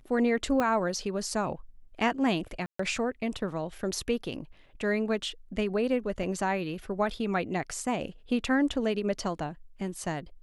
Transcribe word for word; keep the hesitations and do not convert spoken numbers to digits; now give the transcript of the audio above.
For near two hours he was so. At length, after a short interval from speaking, during which they waited with anxiety for what he might next say, he turned to Lady Matilda and said,